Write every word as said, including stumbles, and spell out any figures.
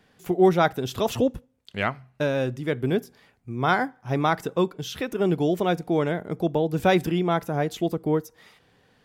veroorzaakte een strafschop. Ja. Uh, die werd benut. Maar hij maakte ook een schitterende goal vanuit de corner. Een kopbal. De vijf drie maakte hij, het slotakkoord.